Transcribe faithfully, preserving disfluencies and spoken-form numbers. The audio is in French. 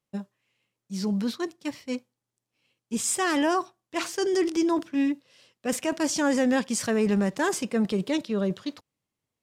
ils ont besoin de café. Et ça, alors, personne ne le dit non plus. Parce qu'un patient Alzheimer qui se réveille le matin, c'est comme quelqu'un qui aurait pris